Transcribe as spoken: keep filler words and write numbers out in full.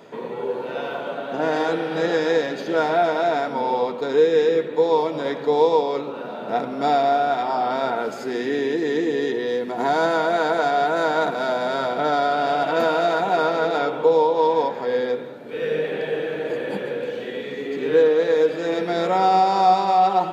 أني محب كل معاصي محب حر شريز مراه